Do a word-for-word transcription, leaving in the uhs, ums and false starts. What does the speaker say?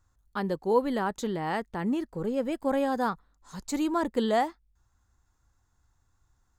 அந்த கோவில் ஆற்றுல தண்ணீர் குறையவே குறையாதாம், ஆச்சரியமா இருக்குல்ல.